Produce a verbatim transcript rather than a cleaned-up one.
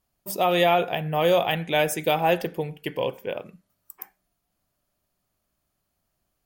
Bahnhofsareal ein neuer eingleisiger Haltepunkt gebaut werden.